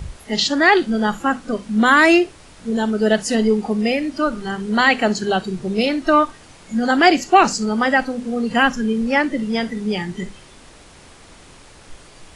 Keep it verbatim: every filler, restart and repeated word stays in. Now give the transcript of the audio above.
E Chanel non ha fatto mai una moderazione di un commento, non ha mai cancellato un commento, non ha mai risposto, non ha mai dato un comunicato, né niente, di niente, di niente.